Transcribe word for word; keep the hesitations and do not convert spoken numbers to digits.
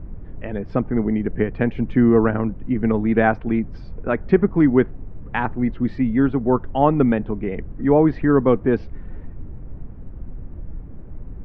And it's something that we need to pay attention to around even elite athletes. Like typically with athletes, we see years of work on the mental game. You always hear about this